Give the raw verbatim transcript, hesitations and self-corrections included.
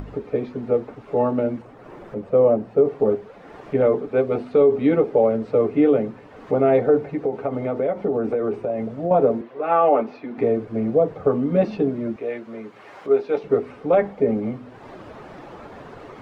expectations of performance, and so on and so forth, you know, that was so beautiful and so healing. When I heard people coming up afterwards, they were saying, what allowance you gave me, what permission you gave me. It was just reflecting